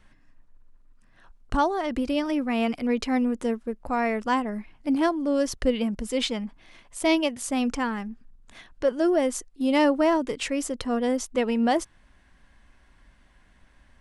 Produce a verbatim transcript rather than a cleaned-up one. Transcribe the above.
Paula obediently ran and returned with the required ladder, and helped Louis put it in position, saying at the same time, "But Louis, you know well that Teresa told us that we must..."